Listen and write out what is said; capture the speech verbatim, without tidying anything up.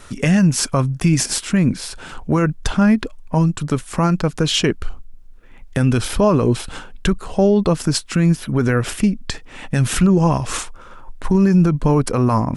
The ends of these strings were tied onto the front of the ship, and the swallows took hold of the strings with their feet and flew off, pulling the boat along.